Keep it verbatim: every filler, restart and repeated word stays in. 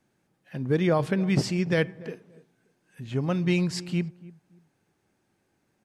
And very often we see that human beings keep